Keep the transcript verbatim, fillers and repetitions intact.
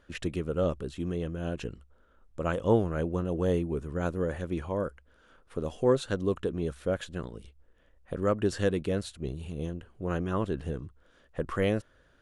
to give it up, as you may imagine, but I own I went away with rather a heavy heart, for the horse had looked at me affectionately, had rubbed his head against me, and, when I mounted him, had pranced